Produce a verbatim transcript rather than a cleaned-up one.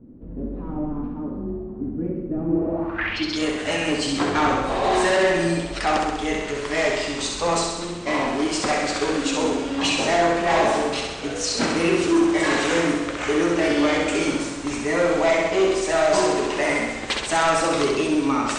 The powerhouse, it breaks down to get energy out. Thirdly, come to get the vacuum, stores food and waste like storage hole. Cytoplasm, it's very fruit and jelly. They look like white eggs. Is there a white egg cells of the plant, cells of the animals?